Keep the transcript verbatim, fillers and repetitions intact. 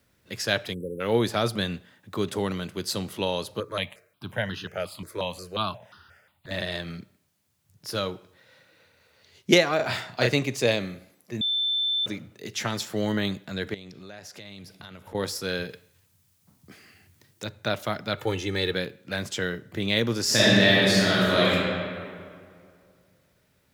accepting that it always has been a good tournament with some flaws, but like the Premiership has some flaws as well. Um, so yeah, I, I think it's um the, the it transforming and there being less games, and of course the that that fact that point you made about Leinster being able to send out kind of like